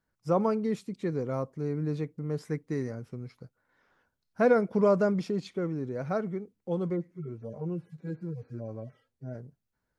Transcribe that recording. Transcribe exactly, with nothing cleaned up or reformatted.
Zaman geçtikçe de rahatlayabilecek bir meslek değil yani sonuçta. Her an kuradan bir şey çıkabilir ya. Her gün onu bekliyoruz ya. Onun stresi mesela var. Yani.